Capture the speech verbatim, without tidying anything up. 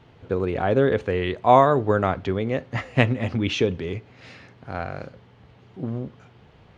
ability either. If they are, we're not doing it, and, and we should be. Uh,